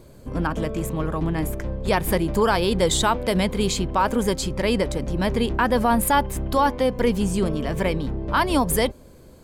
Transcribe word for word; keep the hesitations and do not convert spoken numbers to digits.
în atletismul românesc, iar săritura ei de șapte metri și patruzeci și trei de centimetri a devansat toate previziunile vremii. Anii optzeci